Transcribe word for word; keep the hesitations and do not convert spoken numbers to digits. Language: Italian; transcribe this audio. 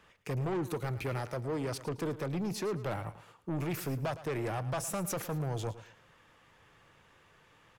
che è molto campionata. Voi ascolterete all'inizio del brano un riff di batteria abbastanza famoso.